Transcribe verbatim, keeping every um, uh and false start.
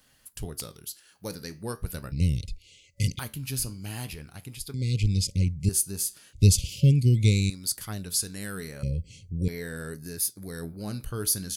towards others, whether they work with them or not. And I can just imagine, I can just imagine this, this, this, this Hunger Games kind of scenario where this, where one person is